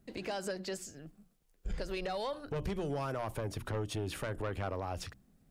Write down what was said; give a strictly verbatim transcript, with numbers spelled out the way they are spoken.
because of just because we know him. Well, people want offensive coaches. Frank Reich had a lot of success